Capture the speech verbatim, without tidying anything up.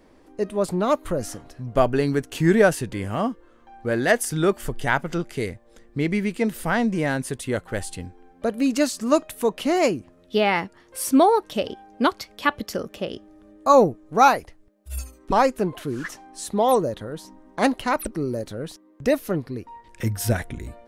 It was not present. Bubbling with curiosity, huh? Well, let's look for capital K. Maybe we can find the answer to your question. But we just looked for K. Yeah, small k, not capital K. Oh, right. Python treats small letters and capital letters differently. Exactly.